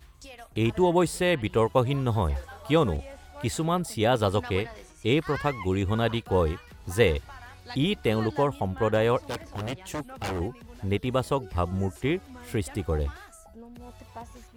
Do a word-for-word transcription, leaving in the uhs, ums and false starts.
এইটো অৱশ্যে বিতৰ্কহীন নহয়, কিয়নো কিছুমান ছিয়া যাজকে এই প্ৰথাক গৰিহণা দি কয় যে ই তেওঁলোকৰ সম্প্ৰদায়ৰ এক অনিচ্ছুক আৰু নেতিবাচক ভাবমূৰ্তিৰ সৃষ্টি কৰে।